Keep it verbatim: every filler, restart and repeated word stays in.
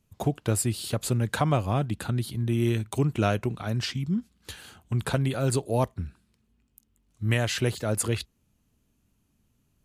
gucke, dass ich, ich habe so eine Kamera, die kann ich in die Grundleitung einschieben und kann die also orten. Mehr schlecht als recht.